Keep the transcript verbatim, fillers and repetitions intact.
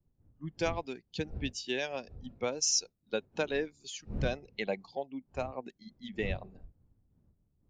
L'outarde canepetière y passe, la talève sultane et la grande outarde y hivernent.